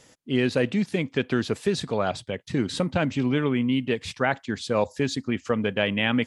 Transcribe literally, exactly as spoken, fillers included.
is I do think that there's a physical aspect too. Sometimes you literally need to extract yourself physically from the dynamic